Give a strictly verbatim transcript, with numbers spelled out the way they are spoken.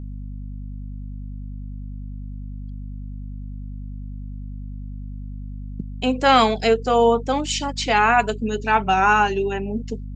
Então, eu tô tão chateada com o meu trabalho, é muito